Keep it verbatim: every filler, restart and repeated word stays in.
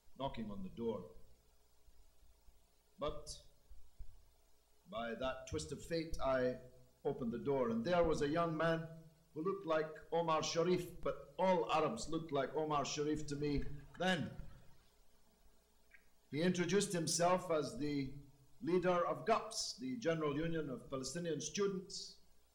knocking on the door. But by that twist of fate, I opened the door, and there was a young man who looked like Omar Sharif, but all Arabs looked like Omar Sharif to me then. He introduced himself as the leader of GUPS, the General Union of Palestinian Students,